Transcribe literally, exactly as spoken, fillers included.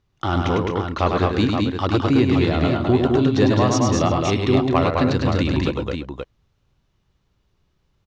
Android, Kavaratti, Agatti എന്നിവയാണ് കൂട്ടത്തിൽ ജനവാസമുള്ള ഏറ്റവും പഴക്കം ചെന്ന ദ്വീപുകൾ.